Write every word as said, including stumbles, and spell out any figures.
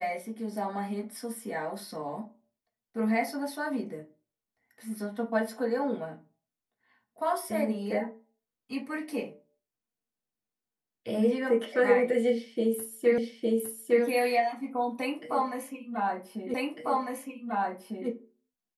tivesse que usar uma rede social só pro resto da sua vida. Você só pode escolher uma. Qual seria Eita. E por quê? Eita, que pergunta difícil, difícil. Porque eu e ela ficou um tempão nesse embate. Tempão nesse embate.